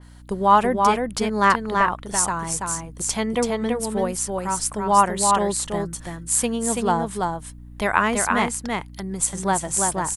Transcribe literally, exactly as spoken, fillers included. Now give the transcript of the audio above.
The water, the water dipped and lapped, and lapped about, about the sides. The tender, the tender woman's, woman's voice across the water, the water stole to them, singing, singing of love. Of love. Their eyes, Their met, eyes met, and Missus Levis slept.